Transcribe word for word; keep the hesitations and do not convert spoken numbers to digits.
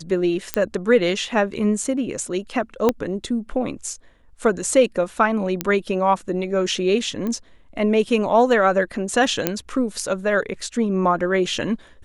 belief that the British have insidiously kept open two points, for the sake of finally breaking off the negotiations and making all their other concessions proofs of their extreme moderation,